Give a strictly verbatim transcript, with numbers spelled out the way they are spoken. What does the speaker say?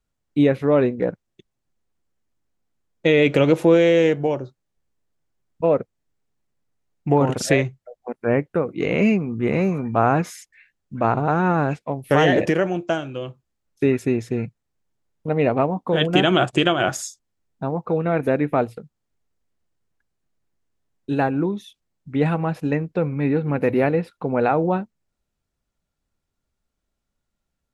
y Schrödinger. Eh, creo que fue Bor. Por, Bor, sí. correcto, correcto. Bien, bien. Vas, vas on Pero ya fire. estoy remontando. Sí, sí, sí. No, mira, vamos A con ver, una, tíramelas, tíramelas. vamos con una verdadera y falso. La luz viaja más lento en medios materiales como el agua.